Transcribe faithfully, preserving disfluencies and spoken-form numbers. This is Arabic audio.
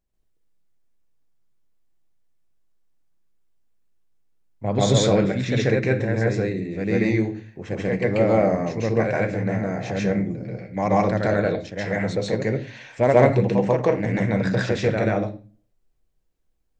ما بص هقول لك، في شركات انها زي فاليو وشركات كده مشهوره، انت عارف ان احنا عشان المعرض بتاعنا للمشاريع حساسه وكده. فانا كنت بفكر ان احنا ندخل شركه ليها علاقه